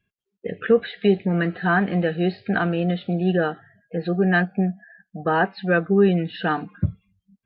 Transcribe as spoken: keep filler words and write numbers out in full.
Der Klub spielt momentan in der höchsten armenischen Liga, der sogenannten Bards Rabouin Champ.